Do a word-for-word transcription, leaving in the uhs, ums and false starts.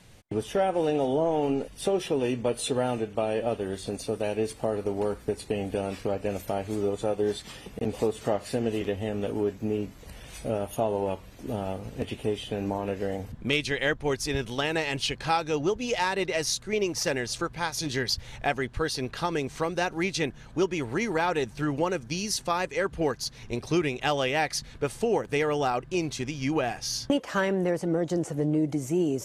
He was traveling alone socially, but surrounded by others, and so that is part of the work that's being done to identify who those others in close proximity to him that would need uh, follow-up uh, education and monitoring. Major airports in Atlanta and Chicago will be added as screening centers for passengers. Every person coming from that region will be rerouted through one of these five airports, including L A X, before they are allowed into the U S Anytime there's emergence of a new disease,